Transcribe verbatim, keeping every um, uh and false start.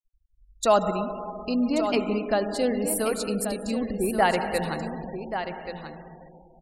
Chaudhary Indian agriculture research institute ਦੇ director ਹਨ।